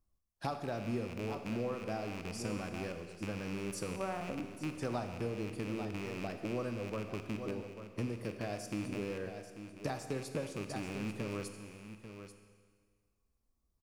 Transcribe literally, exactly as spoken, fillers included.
how could I be of more, more value than somebody else? You know what I mean? So right. to like building community and like wanting to work with people in the capacities where that's their specialty and you can respect.